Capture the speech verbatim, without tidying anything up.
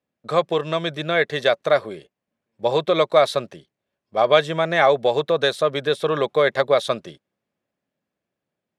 ମାଘ ପୂର୍ଣ୍ଣମୀ ଦିନ ଏଠି ଯାତ୍ରା ହୁଏ, ବହୁତ ଲୋକ ଆସନ୍ତି, ବାବାଜୀମାନେ ଆଉ ବହୁତ ଦେଶ ବିଦେଶରୁ ଲୋକ ଏଠାକୁ ଆସନ୍ତି ।